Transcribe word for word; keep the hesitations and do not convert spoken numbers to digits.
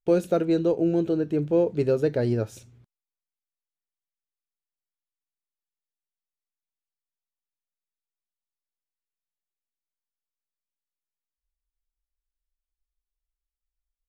puedo estar viendo un montón de tiempo videos de caídas.